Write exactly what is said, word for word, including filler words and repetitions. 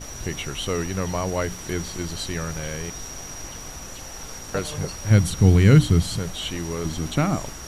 picture. So, you know, my wife is, is a C R N A. Has had scoliosis since she was a child.